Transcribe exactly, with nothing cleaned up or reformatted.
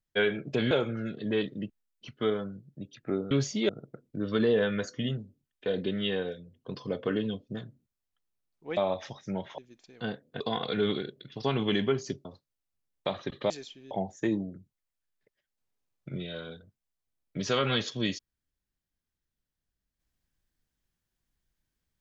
Euh, t'as vu euh, les- l'équipe euh, l'équipe euh, aussi euh, le volley euh, masculine qui a gagné euh, contre la Pologne en finale. Oui, Pas forcément fort. vite fait, ouais. Ouais. Pourtant, le, pourtant, le volleyball, c'est pas, enfin, c'est pas Oui, j'ai suivi. français ou, mais, euh, mais ça va, non, il se trouve,